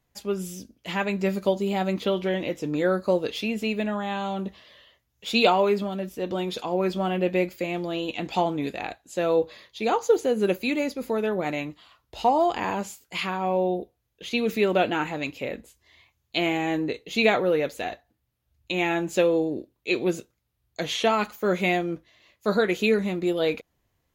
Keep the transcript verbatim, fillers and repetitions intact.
was having difficulty having children. It's a miracle that she's even around. She always wanted siblings, always wanted a big family, and Paul knew that. So she also says that a few days before their wedding, Paul asked how she would feel about not having kids, and she got really upset. And so it was a shock for him, for her to hear him be like,